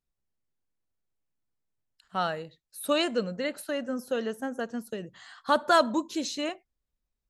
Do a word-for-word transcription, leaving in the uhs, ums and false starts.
Hayır. Soyadını, direkt soyadını söylesen zaten soyadı. Hatta bu kişi